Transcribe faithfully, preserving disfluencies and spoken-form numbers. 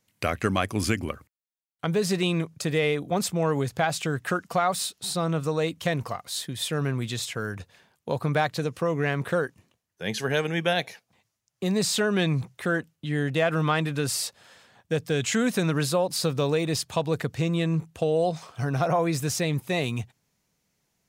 Doctor Michael Ziegler. I'm visiting today once more with Pastor Kurt Klaus, son of the late Ken Klaus, whose sermon we just heard. Welcome back to the program, Kurt. Thanks for having me back. In this sermon, Kurt, your dad reminded us that the truth and the results of the latest public opinion poll are not always the same thing.